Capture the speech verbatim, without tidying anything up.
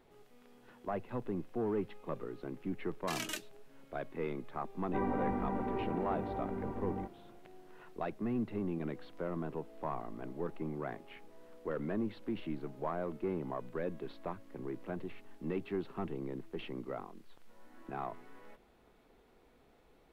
Like helping four H clubbers and future farmers by paying top money for their competition livestock and produce. Like maintaining an experimental farm and working ranch where many species of wild game are bred to stock and replenish nature's hunting and fishing grounds. Now,